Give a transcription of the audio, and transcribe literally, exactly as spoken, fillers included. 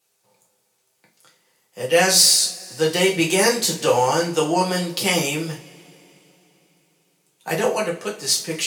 And as the day began to dawn, the woman came. I don't want to put this picture